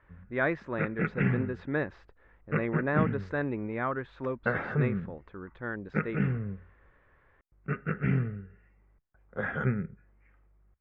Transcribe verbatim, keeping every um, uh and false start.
The Icelanders had been dismissed, and they were now descending the outer slopes of Snæfell to return to Stapi.